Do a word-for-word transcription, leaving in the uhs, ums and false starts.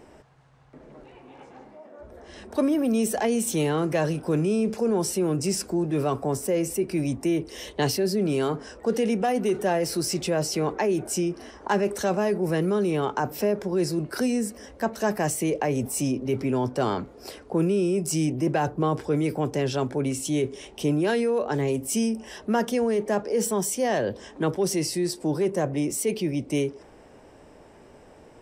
Premier ministre haïtien Gary Conille prononcé un discours devant Conseil sécurité Nations Unies côté les bails détails sur situation Haïti avec travail gouvernement liant a fait pour résoudre crise qu'a tracassé Haïti depuis longtemps. Conille dit débarquement premier contingent policier kenyan yo en Haïti marqué une étape essentielle dans le processus pour rétablir sécurité